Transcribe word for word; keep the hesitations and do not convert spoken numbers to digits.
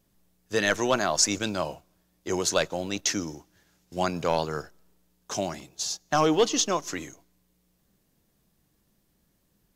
than everyone else, even though it was like only two one dollar coins. Now, I will just note for you,